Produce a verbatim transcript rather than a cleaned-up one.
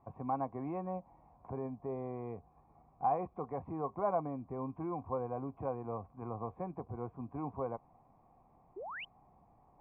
La semana que viene, frente a esto que ha sido claramente un triunfo de la lucha de los, de los docentes, pero es un triunfo de la...